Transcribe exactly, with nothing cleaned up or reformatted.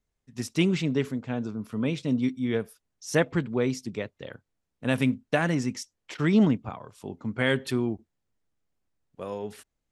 distinguishing different kinds of information, and you, you have separate ways to get there. And I think that is extremely powerful compared to, well,